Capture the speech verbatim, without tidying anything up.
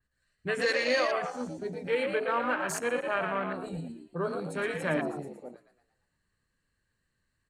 نظریه آشوب دیگه‌ای به نام اثر پروانه‌ای رو اینطوری تعریف می‌کنه.